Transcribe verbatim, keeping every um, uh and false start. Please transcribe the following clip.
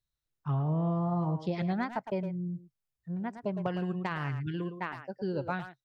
อ๋อโอเคอันนั้นน่าจะเป็นอันนั้นน่าจะเป็นบอลลูนด่านบอลลูนด่านก็คือแบบว่า